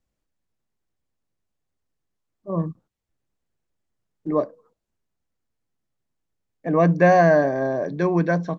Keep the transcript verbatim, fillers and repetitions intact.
اه. الواد الواد ده، دو ده